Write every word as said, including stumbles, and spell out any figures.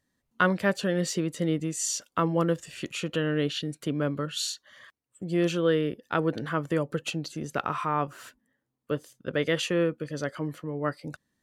I'm Katerina Sivitanidis. I'm one of the Future Generations team members. Usually I wouldn't have the opportunities that I have with The Big Issue because I come from a working